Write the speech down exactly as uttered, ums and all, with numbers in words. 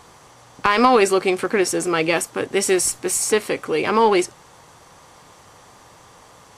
I'm always looking for criticism, I guess, but this is specifically, I'm always